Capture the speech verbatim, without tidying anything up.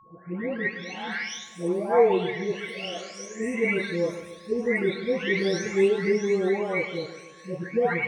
community, we always just, uh, even if, uh, even if we were, we were aware of the, of the